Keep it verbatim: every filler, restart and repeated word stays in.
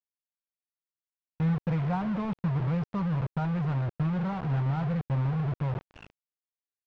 entregando sus restos mortales a la tierra, la madre común de todos.